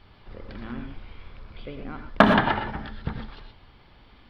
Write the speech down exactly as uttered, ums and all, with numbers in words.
But, you know, clean up.